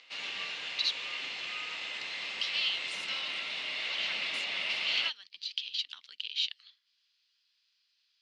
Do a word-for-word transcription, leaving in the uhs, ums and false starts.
Just okay, so what happens if you have an education obligation?